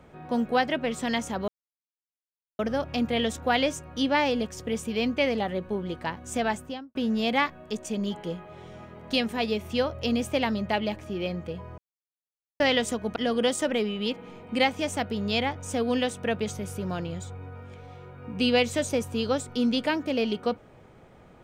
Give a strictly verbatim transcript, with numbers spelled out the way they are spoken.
con cuatro personas a bordo, entre los cuales iba el expresidente de la República, Sebastián Piñera Echenique, quien falleció en este lamentable accidente. Uno de los ocupantes logró sobrevivir gracias a Piñera, según los propios testimonios. Diversos testigos indican que el helicóptero